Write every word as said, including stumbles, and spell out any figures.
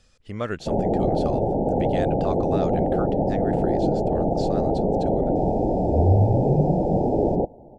He muttered something to himself, then began to talk aloud in curt, angry phrases thrown at the silence of the two women.